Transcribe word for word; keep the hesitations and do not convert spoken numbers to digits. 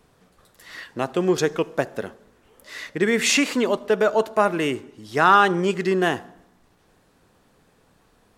Na tomu řekl Petr: Kdyby všichni od tebe odpadli, já nikdy ne.